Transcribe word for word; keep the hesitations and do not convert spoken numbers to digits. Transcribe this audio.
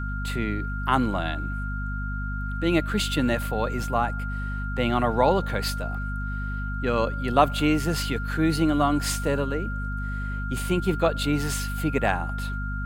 to unlearn. Being a Christian, therefore, is like being on a roller coaster. You're, you love Jesus, you're cruising along steadily. You think you've got Jesus figured out.